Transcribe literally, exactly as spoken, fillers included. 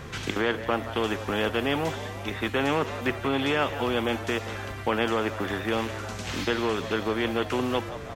y ver cuánto disponibilidad tenemos, y si tenemos disponibilidad, obviamente ponerlo a disposición del, del gobierno de turno